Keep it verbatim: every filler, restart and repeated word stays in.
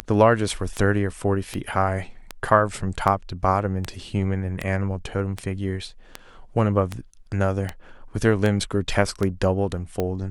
The largest were thirty or forty feet high, carved from top to bottom into human and animal totem figures, one above another, with their limbs grotesquely doubled and folded.